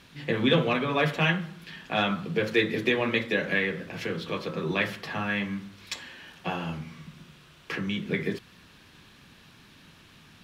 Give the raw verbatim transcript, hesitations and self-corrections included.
And we don't want to go to Lifetime, um, but if they if they want to make their a, I forget what it's called, a Lifetime um, premiere, like it's